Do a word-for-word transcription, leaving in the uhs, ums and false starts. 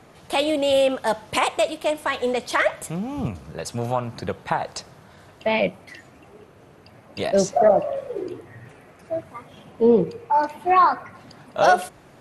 Can you name a pet that you can find in the chart? Mm, let's move on to the pet. Pet. Yes. A frog. Mm. A frog. A, a